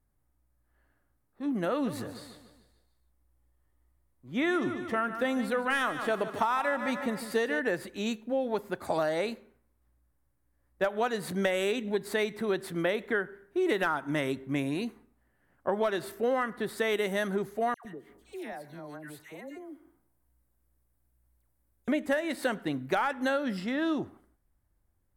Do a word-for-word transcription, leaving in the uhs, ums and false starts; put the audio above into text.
Who knows this? You turn things around. Shall the potter be considered as equal with the clay? That what is made would say to its maker, he did not make me. Or what is formed to say to him who formed it, he has no understanding. Let me tell you something. God knows you.